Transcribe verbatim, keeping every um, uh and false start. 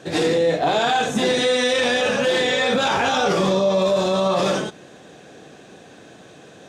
أسير بحرون